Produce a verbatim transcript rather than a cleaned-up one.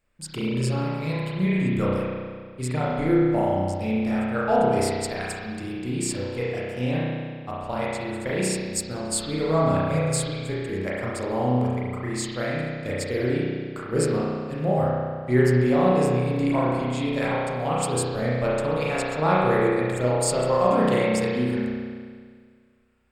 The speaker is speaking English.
game design, and community building. He's got beard balms named after all the basic stats from D and D, so get a can, apply it to your face, and smell the sweet aroma and the sweet victory that comes along with increased strength, dexterity, charisma, and more. Beards and Beyond is the indie R P G that helped to launch this brand, but Tony has collaborated and developed several other games that you can